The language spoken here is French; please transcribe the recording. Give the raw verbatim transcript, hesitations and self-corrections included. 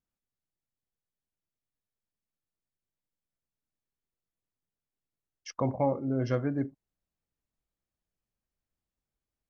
Je comprends. Le- J'avais des